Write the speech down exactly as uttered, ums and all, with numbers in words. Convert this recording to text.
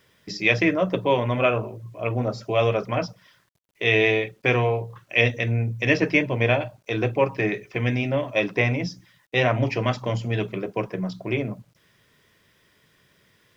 y así, ¿no? Te puedo nombrar algunas jugadoras más. Eh, pero en, en- en ese tiempo, mira, el deporte femenino, el tenis, era mucho más consumido que el deporte masculino.